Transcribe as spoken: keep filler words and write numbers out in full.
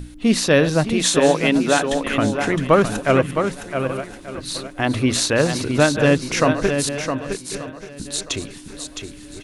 He says that he saw in that country both elephants, and he says that their trumpets, trumpets, teeth.